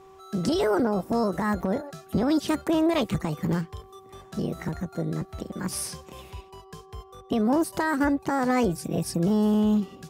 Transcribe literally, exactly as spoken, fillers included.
ゲオの方がよんひゃくえんぐらい高いかなっていう価格になっています。で、モンスターハンターライズですね。